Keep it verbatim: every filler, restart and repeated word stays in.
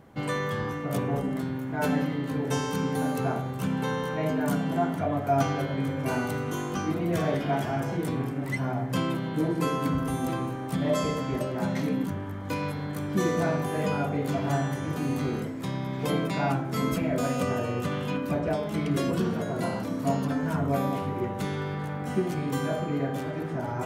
ประมงการมีโยมมีต่างๆในนามคณะกรรมการดำเนินงานวิทยาลัยการอาชีพอุดมธารู้สึกยินดีและเป็นเกียรติอย่างยิ่งที่ท่านได้มาเป็นประธานพิธีเปิดโครงการคุณแม่ไว้ใจประจำปีพุทธศักราชสองพันห้าร้อยหกสิบเอ็ดซึ่งมีนักเรียนนักศึกษา